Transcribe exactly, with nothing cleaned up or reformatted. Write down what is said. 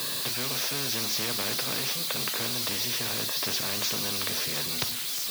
Würfe sind sehr weitreichend und können die Sicherheit des Einzelnen gefährden.